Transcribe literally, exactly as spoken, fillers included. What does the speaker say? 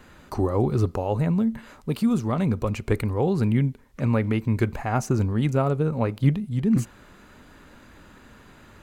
grow as a ball handler. Like, he was running a bunch of pick and rolls and you and like making good passes and reads out of it. Like, you you didn't